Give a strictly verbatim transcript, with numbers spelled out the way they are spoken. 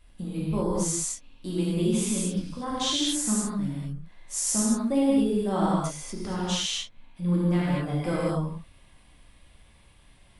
In the pause, even they seemed clutching something, something they loved to touch and would never let go.